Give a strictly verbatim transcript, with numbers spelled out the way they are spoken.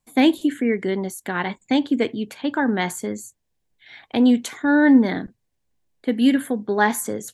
thank you for your goodness, God. I thank you that you take our messes and you turn them to beautiful blesses